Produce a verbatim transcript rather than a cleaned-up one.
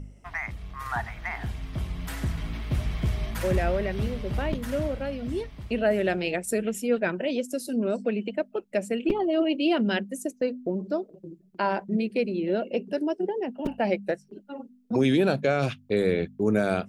de Mala Idea. Hola, hola amigos de País Lobo, Radio Mía y Radio La Mega. Soy Rocío Cambra y esto es un nuevo Política Podcast. El día de hoy, día martes, estoy junto a mi querido Héctor Maturana. ¿Cómo estás, Héctor? Muy bien, acá eh, una